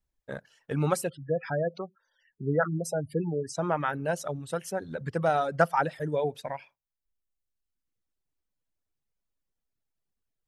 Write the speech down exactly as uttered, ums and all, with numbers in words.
الممثل في بداية حياته ويعمل مثلا فيلم ويسمع مع الناس او مسلسل، لا، بتبقى دفعة عليه حلوة قوي بصراحة.